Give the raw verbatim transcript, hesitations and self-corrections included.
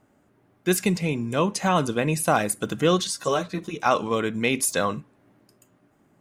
This contained no towns of any size but the villages collectively outvoted Maidstone.